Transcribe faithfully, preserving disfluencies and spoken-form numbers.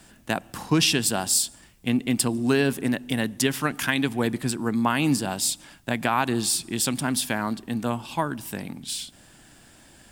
that pushes us in, in to live in a, in a different kind of way, because it reminds us that God is, is sometimes found in the hard things.